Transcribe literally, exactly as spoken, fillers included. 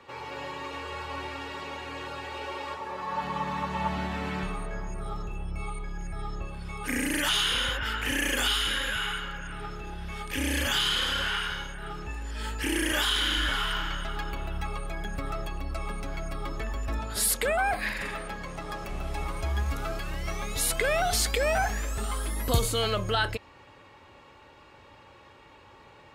Post on the block.